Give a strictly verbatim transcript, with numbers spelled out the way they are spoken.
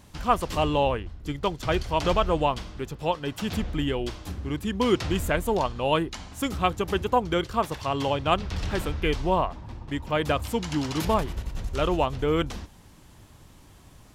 ข้ามสะพานลอยจึงต้องใช้ความระมัดระวังโดยเฉพาะในที่ที่เปลี่ยวหรือที่มืดมีแสงสว่างน้อยซึ่งหากจำเป็นจะต้องเดินข้ามสะพานลอยนั้นให้สังเกตว่ามีใครดักซุ่มอยู่หรือไม่และระหว่างเดิน